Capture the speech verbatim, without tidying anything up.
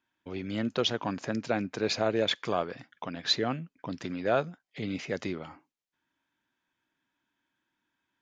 El movimiento se concentra en tres áreas clave: conexión, continuidad e iniciativa.